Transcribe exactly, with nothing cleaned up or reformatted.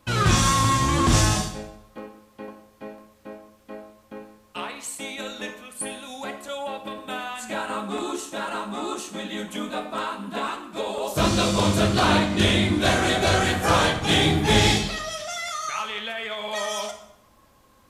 I see a little silhouette of a man. Scaramouche, Scaramouche, will you do the fandango? Thunderbolts and lightning, very, very frightening me. Galileo.